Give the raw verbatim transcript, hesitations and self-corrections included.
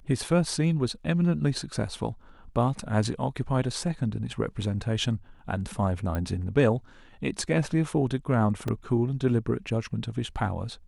His first scene was eminently successful, but as it occupied a second in its representation, and five lines in the bill, it scarcely afforded ground for a cool and deliberate judgment of his powers.